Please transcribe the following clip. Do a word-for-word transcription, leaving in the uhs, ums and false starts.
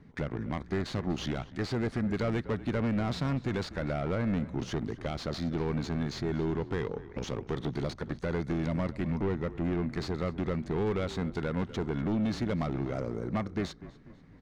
Claro, el martes a Rusia, que se defenderá de cualquier amenaza ante la escalada en la incursión de cazas y drones en el cielo europeo. Los aeropuertos de las capitales de Dinamarca y Noruega tuvieron que cerrar durante horas entre la noche del lunes y la madrugada del martes,